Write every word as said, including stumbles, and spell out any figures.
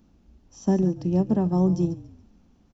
салют я воровал деньги